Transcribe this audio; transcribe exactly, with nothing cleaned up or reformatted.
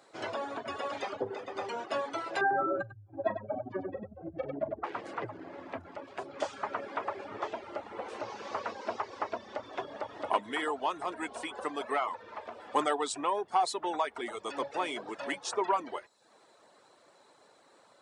A mere one hundred feet from the ground, when there was no possible likelihood that the plane would reach the runway.